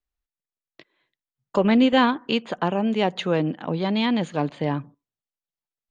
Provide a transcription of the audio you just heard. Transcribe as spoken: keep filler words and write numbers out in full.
Komeni da hitz arrandiatsuen oihanean ez galtzea.